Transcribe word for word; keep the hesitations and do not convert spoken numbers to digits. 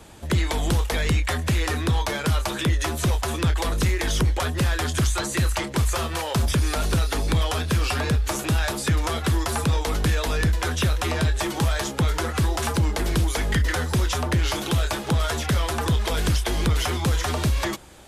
Пиво, водка и коктейли, много разных леденцов. На квартире шум подняли, ждешь соседских пацанов. Темнота, друг молодежи, это знают все вокруг. Снова белые перчатки одеваешь поверх рук. В клубе музыка грохочет, бежит лазер по очкам. В рот кладешь, что вновь жвачка.